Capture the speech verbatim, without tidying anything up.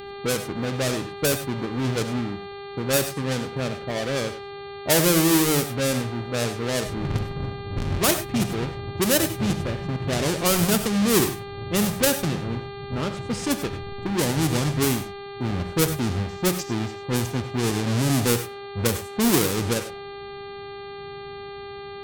that nobody expected that we had used. So that's the one that kind of caught us. Although we weren't done as bad as a lot of people. Like people, genetic defects in cattle are nothing new, and definitely not specific to only one breed. In the fifties and sixties, for instance, we'll remember the fear that